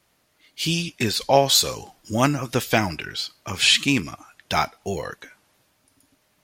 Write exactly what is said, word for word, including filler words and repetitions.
He is also one of the founders of Schema dot org.